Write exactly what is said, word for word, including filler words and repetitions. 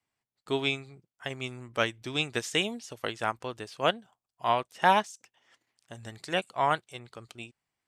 going, I mean, by doing the same. So for example, this one, all task, and then click on incomplete.